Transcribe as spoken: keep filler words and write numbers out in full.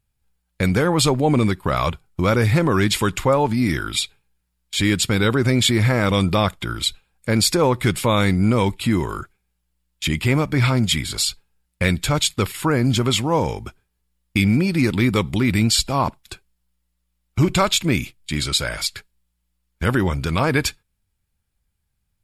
And there was a woman in the crowd who had a hemorrhage for twelve years. She had spent everything she had on doctors and still could find no cure. She came up behind Jesus and touched the fringe of his robe. Immediately the bleeding stopped. "Who touched me?" Jesus asked. Everyone denied it.